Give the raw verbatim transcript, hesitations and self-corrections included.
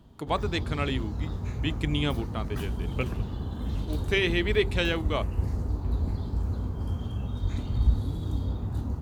ਇੱਕ ਵੱਧ ਦੇਖਣ ਵਾਲੀ ਹੋਊਗੀ ਵੀ ਕਿੰਨੀਆਂ ਵੋਟਾਂ ਤੇ ਜਿੱਤਦੇ ਨੇ। ਬਿਲਕੁਲ ਉੱਥੇ ਇਹ ਵੀ ਦੇਖਿਆ ਜਾਊਗਾ